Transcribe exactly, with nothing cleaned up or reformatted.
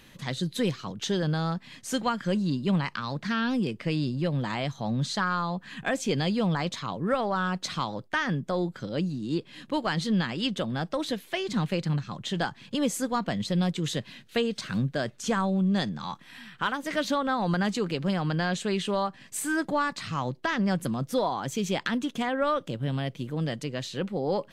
才是最好吃的呢？丝瓜可以用来熬汤，也可以用来红烧，而且呢用来炒肉啊、炒蛋都可以。不管是哪一种呢，都是非常非常的好吃的，因为丝瓜本身呢就是非常的娇嫩哦。好了，这个时候呢，我们呢就给朋友们呢说一说丝瓜炒蛋要怎么做。谢谢 Auntie Carol 给朋友们提供的这个食谱。